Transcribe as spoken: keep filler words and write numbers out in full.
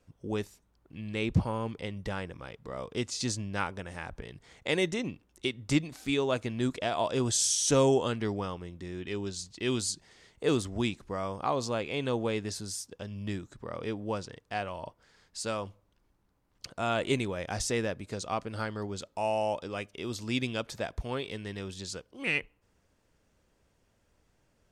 with napalm and dynamite, bro. It's just not going to happen. And it didn't. It didn't feel like a nuke at all. It was so underwhelming, dude. It was it was it was weak, bro. I was like, ain't no way this was a nuke, bro. It wasn't at all. So uh, anyway, I say that because Oppenheimer was all like, it was leading up to that point, and then it was just a meh.